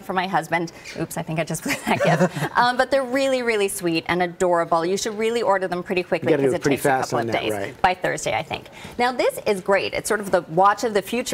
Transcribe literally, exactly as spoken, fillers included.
for my husband. Oops, I think I just blew that gift. Um, but they're really, really sweet and adorable. You should really order them pretty quickly because it takes a couple of days. Right. By Thursday, I think. Now, this is great. It's sort of the watch of the future.